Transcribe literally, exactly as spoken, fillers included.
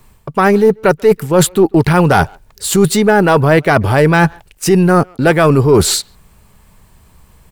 तपाईँले प्रत्येक वस्तु उठाउँदा सूचीमा नभएका भएमा चिन्ह लगाउनुहोस्।